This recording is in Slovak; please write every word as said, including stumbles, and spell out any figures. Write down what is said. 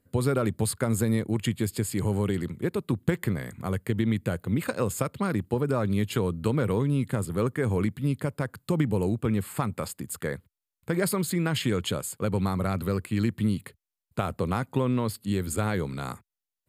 pozerali po skanzene, určite ste si hovorili, je to tu pekné, ale keby mi tak Michael Satmári povedal niečo o dome roľníka z Veľkého Lipníka, tak to by bolo úplne fantastické. Tak ja som si našiel čas, lebo mám rád Veľký Lipník. Táto náklonnosť je vzájomná.